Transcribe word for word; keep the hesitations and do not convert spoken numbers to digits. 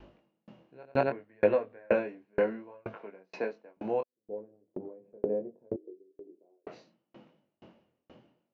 Life would be a lot better if everyone could access their most important information anytime they need device.